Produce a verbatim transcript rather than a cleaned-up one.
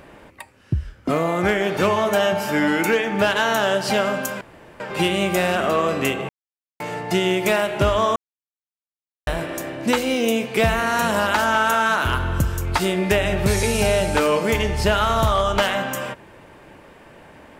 오늘도 난 술을 마셔. 비가 오니 비가 또 니가 침대 위에 놓인 전화